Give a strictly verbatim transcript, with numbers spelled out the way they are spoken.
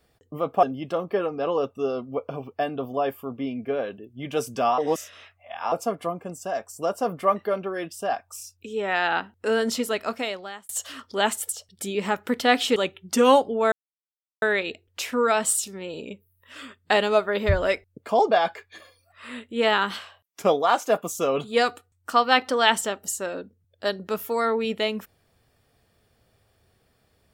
Vipun, you don't get a medal at the w- end of life for being good. You just die. Yeah, let's have drunken sex. Let's have drunk underage sex. Yeah. And then she's like, okay, last, last, do you have protection? Like, don't worry. Trust me. And I'm over here like... Call back. Yeah. To last episode. Yep. Call back to last episode. And before we thank...